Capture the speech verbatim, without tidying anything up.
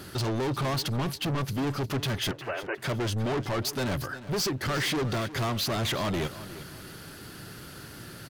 is a low-cost month-to-month vehicle protection plan that covers more parts than ever. Visit carshield dot com slash audio.